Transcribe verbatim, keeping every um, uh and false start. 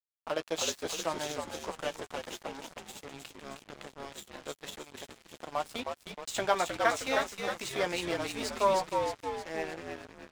ale też ze strony Google też tam oczywiście linki do, do tego do, do ściągnięcia tych informacji. Ściągamy aplikację, wpisujemy imię, nazwisko,